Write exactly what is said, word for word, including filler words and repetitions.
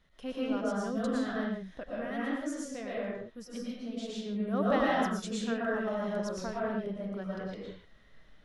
Kay lost no time, but ran from Missus Fair, whose indignation knew no bounds when she heard how long this party had been neglected.